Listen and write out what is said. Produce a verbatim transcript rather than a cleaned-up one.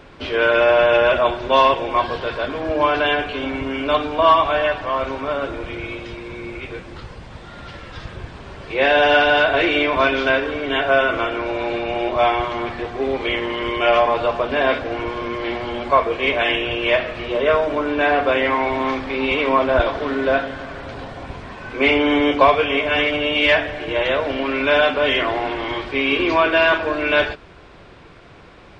شاء الله ما اقتتلوا ولكن الله يفعل ما يريد. يا أيها الذين آمنوا أنفقوا مما رزقناكم من قبل أن يأتي يوم لا بيع فيه ولا خلة من قبل أن يأتي يوم لا بيع فيه ولا خلة